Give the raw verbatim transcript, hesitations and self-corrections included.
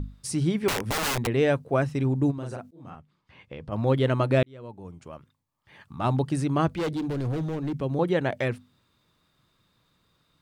Si hivyo vinaendelea kuathiri huduma za umma e, pamoja na magari ya wagonjwa. Maambukizi mapya jimboni humo ni pamoja na elfu